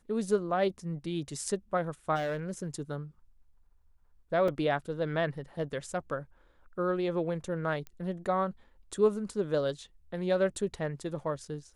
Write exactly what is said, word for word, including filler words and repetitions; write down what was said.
It was a delight indeed to sit by her fire and listen to them. That would be after the men had had their supper, early of a winter night, and had gone, two of them to the village, and the other to attend to the horses.